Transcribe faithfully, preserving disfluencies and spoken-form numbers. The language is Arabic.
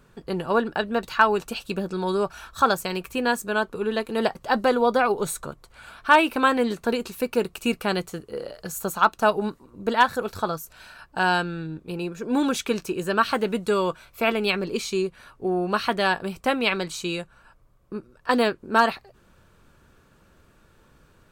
إنه أول قبل ما بتحاول تحكي بهذا الموضوع خلص يعني كتير ناس بنات بيقولوا لك إنه لا تقبل الوضع وأسكت. هاي كمان طريقة الفكر كتير كانت استصعبتها وبالآخر قلت خلص يعني مو مشكلتي إذا ما حدا بده فعلا يعمل إشي وما حدا مهتم يعمل شيء أنا ما رح